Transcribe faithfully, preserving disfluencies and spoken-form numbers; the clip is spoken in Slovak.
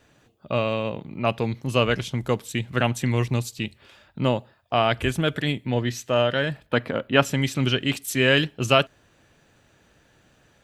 uh, na tom záverečnom kopci v rámci možností. No a keď sme pri Movistare, tak ja si myslím, že ich cieľ za